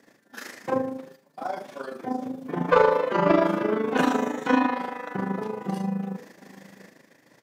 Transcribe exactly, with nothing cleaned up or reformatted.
I've heard this.